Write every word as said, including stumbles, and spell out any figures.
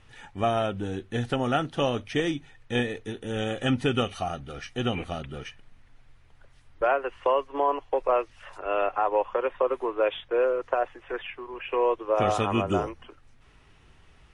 و احتمالاً تا کی امتداد خواهد داشت، ادامه خواهد داشت؟ بله، سازمان خب از اواخر سال گذشته تأسیسش شروع شد و عملاً